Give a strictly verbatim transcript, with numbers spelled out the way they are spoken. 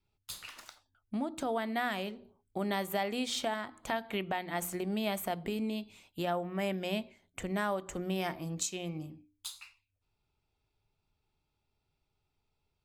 Mto wa Nile unazalisha takriban asilimia sabini ya umeme tunaotumia nchini.